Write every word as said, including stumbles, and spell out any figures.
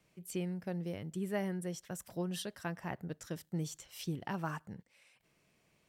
Medizin können wir in dieser Hinsicht, was chronische Krankheiten betrifft, nicht viel erwarten.